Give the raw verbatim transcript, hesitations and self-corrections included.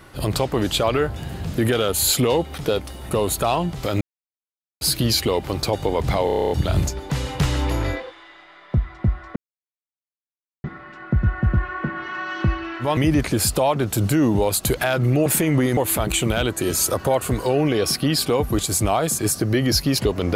On top of each other, you get a slope that goes down and a ski slope on top of a power plant. What we immediately started to do was to add more thing with more functionalities. Apart from only a ski slope, which is nice, it's the biggest ski slope in